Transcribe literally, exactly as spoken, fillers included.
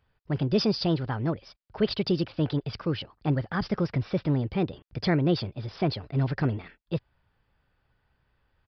When conditions change without notice, quick strategic thinking is crucial, and with obstacles consistently impending, determination is essential in overcoming them. It's